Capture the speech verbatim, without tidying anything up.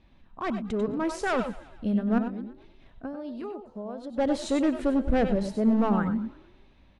I'd do it myself, in a moment, only your claws are better suited for the purpose than mine.